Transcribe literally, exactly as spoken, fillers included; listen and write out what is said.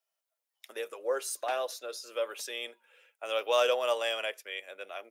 They have the worst spinal stenosis I've ever seen. And they're like, well, I don't want a laminectomy. And then I'm